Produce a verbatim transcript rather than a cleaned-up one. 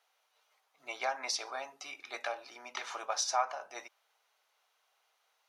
Negli anni seguenti l'età limite fu oltrepassata dei